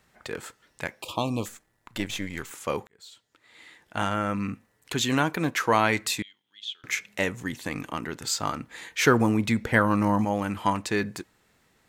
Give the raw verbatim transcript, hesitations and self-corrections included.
that kind of gives you your focus. Um, because you're not going to try to research everything under the sun. Sure, when we do paranormal and haunted